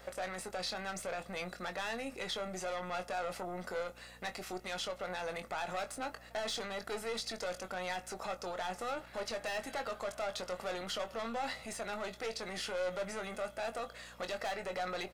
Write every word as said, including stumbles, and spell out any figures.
Természetesen nem szeretnénk megállni, és önbizalommal telve fogunk nekifutni a Sopron elleni párharcnak. Első mérkőzést csütörtökön játsszuk hat órától. Hogyha tehetitek, akkor tartsatok velünk Sopronba, hiszen ahogy Pécsen is bebizonyítottátok, hogy akár idegenbeli